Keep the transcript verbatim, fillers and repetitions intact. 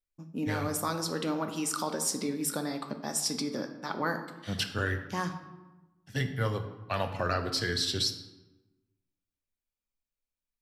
You know, yeah. as long as we're doing what he's called us to do, he's going to equip us to do the, that work. That's great. Yeah. I think, you know, the final part I would say is just